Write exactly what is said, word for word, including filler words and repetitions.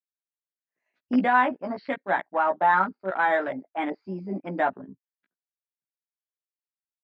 He died in a shipwreck while bound for Ireland and a season in Dublin.